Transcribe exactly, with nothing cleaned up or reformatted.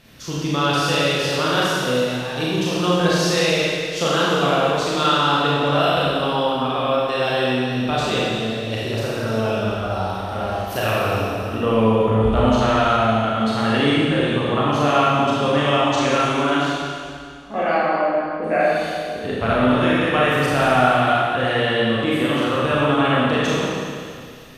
Las últimas eh, semanas eh, hay muchos nombres eh, sonando para la próxima temporada, pero no, no acaban de dar el, el paso y elegir a este entrenador alemán para, para cerrar la liga. Lo preguntamos a, a Sanedrín, le incorporamos a nuestro torneo la música de las buenas. Hola, buenas, ¿qué tal? Eh, para Bernardo, ¿qué te parece esta eh, noticia? ¿Nos derrota de alguna manera un techo?